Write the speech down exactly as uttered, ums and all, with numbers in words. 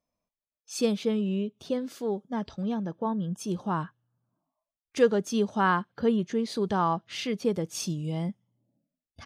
献身于天父那同样的光明计划。这个计划可以追溯到世界的起源，